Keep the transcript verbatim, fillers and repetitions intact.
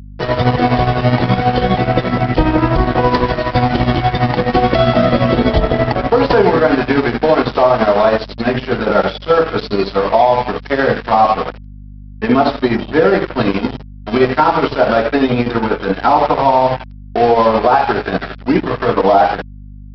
First thing we're going to do before installing our lights is make sure that our surfaces are all prepared properly. They must be very clean. We accomplish that by cleaning either with an alcohol or lacquer thinner. We prefer the lacquer.